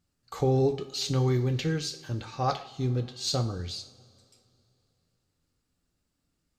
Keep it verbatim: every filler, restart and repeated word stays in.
Cold, snowy winters and hot, humid summers.